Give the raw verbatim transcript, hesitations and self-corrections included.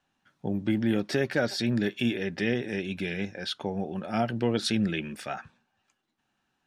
Un bibliotheca sin le I E D e I G es como un arbore sin lympha.